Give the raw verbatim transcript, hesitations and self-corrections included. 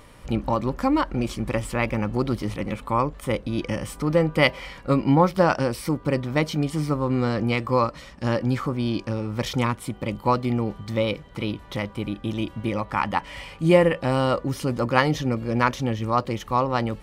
odlukama, mislim pre svega na buduće srednjoškolce i studente, možda su pred većim izazovom njego, njihovi vršnjaci pre godinu, dve, tri, četiri ili bilo kada. Jer usled ograničenog načina života i školovanja